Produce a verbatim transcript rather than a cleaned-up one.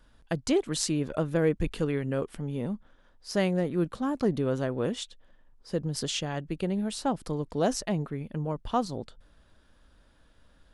I did receive a very peculiar note from you, saying that you would gladly do as I wished, said Missus Shadd, beginning herself to look less angry and more puzzled.